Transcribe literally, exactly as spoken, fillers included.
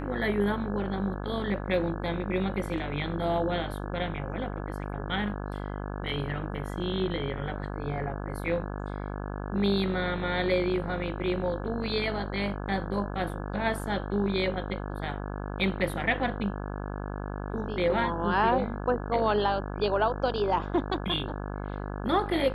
Igual la ayudamos, guardamos todo. Le pregunté a mi prima que si le habían dado agua de azúcar a mi abuela porque se calmara. Me dijeron que sí, le dieron la pastilla de la presión. Mi mamá le dijo a mi primo, tú llévate estas dos para su casa, tú llévate, o sea, empezó a repartir. Tú Sí, te vas, como, tú te ah, vas, pues te como vas. la, llegó la autoridad. Sí. No, que,